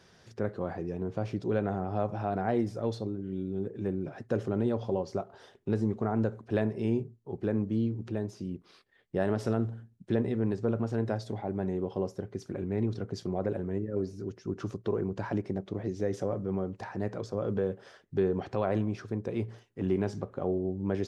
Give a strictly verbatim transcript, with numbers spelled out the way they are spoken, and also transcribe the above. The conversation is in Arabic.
في تراك واحد. يعني ما ينفعش تقول انا ه- ه- انا عايز اوصل لل- للحته الفلانيه وخلاص، لا، لازم يكون عندك بلان A وبلان B وبلان C. يعني مثلا بلان ايه بالنسبه لك، مثلا انت عايز تروح المانيا، يبقى خلاص تركز في الالماني وتركز في المعادله الالمانيه، وإز- وتش- وتشوف الطرق المتاحه ليك انك تروح ازاي، سواء بامتحانات او سواء ب- بمحتوى علمي. شوف انت ايه اللي يناسبك، او